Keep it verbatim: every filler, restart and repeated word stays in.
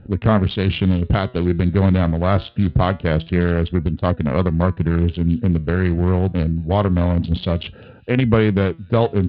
the conversation and the path that we've been going down the last few podcasts here as we've been talking to other marketers in, in the berry world and watermelons and such. Anybody that dealt in